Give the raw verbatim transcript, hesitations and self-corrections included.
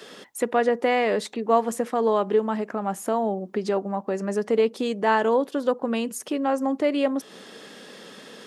Você pode até, acho que igual você falou, abrir uma reclamação ou pedir alguma coisa, mas eu teria que dar outros documentos que nós não teríamos